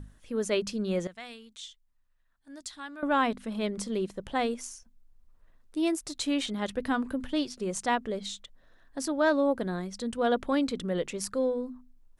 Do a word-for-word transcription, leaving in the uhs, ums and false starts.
He was eighteen years of age, and the time arrived for him to leave the place. The institution had become completely established as a well-organised and well-appointed military school.